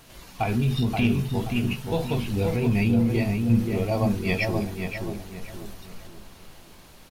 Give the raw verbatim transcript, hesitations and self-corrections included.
Al mismo tiempo, tus ojos de reina india imploraban mi ayuda, mi ayuda, mi ayuda.